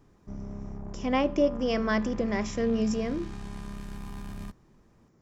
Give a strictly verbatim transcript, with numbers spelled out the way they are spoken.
Can I take the M R T to National Museum?